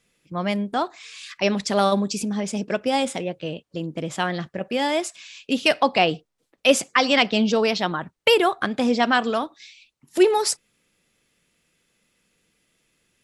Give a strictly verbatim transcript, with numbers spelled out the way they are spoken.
momento. Habíamos charlado muchísimas veces de propiedades, sabía que le interesaban las propiedades, y dije, ok, es alguien a quien yo voy a llamar. Pero antes de llamarlo, fuimos